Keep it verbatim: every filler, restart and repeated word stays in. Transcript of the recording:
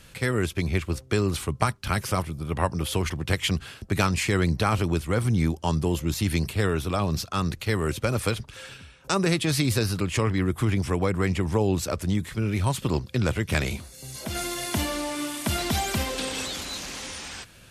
Carers being hit with bills for back tax after the Department of Social Protection began sharing data with Revenue on those receiving carers allowance and carers benefit. And the H S E says it'll shortly be recruiting for a wide range of roles at the new community hospital in Letterkenny.